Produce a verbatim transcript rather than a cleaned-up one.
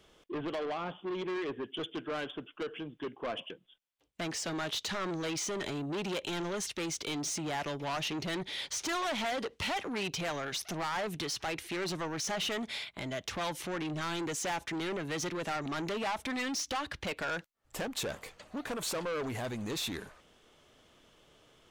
Is it a loss leader? Is it just to drive subscriptions? Good questions. Thanks so much, Tom Layson, a media analyst based in Seattle, Washington. Still ahead, pet retailers thrive despite fears of a recession. And at twelve forty-nine this afternoon, a visit with our Monday afternoon stock picker. Temp check. What kind of summer are we having this year?